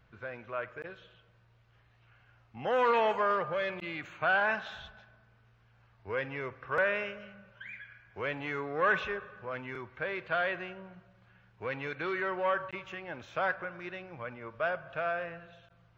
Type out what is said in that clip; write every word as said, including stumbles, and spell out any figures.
things like this. Moreover, when ye fast, when you pray, when you worship, when you pay tithing, when you do your word teaching and sacrament meeting, when you baptize,